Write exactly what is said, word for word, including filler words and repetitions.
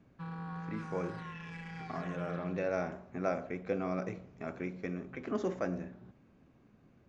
Free fall. Ah, ya lah, around there lah. Ya lah, Kraken all lah. Eh, ya, Kraken. Kraken also fun, sia.